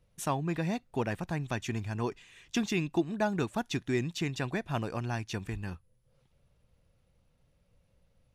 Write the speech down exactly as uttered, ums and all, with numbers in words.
sáu mê ga héc của Đài Phát thanh và Truyền hình Hà Nội. Chương trình cũng đang được phát trực tuyến trên trang web hanoionline chấm vn.